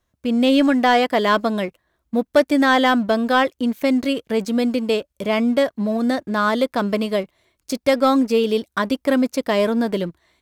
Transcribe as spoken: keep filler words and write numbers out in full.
പിന്നെയുമുണ്ടായ കലാപങ്ങൾ മുപ്പത്തിനാലാം ബംഗാൾ ഇൻഫൻട്രി റെജിമെൻറ്റിൻ്റെ രണ്ട്, മൂന്ന്, നാല് കമ്പനികൾ ചിറ്റഗോങ് ജയിലിൽ അതിക്രമിച്ച് കയറുന്നതിലും